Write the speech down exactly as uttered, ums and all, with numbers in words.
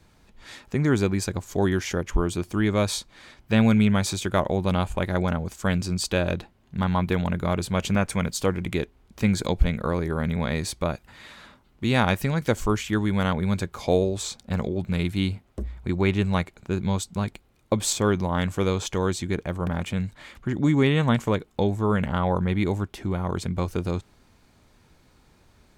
I think there was at least like a four-year stretch where it was the three of us. Then when me and my sister got old enough, like I went out with friends instead. My mom didn't want to go out as much, and that's when it started to get things opening earlier anyways. But, but yeah, I think like the first year we went out, we went to Kohl's and Old Navy. We waited in like the most like absurd line for those stores you could ever imagine. We waited in line for like over an hour, maybe over two hours in both of those.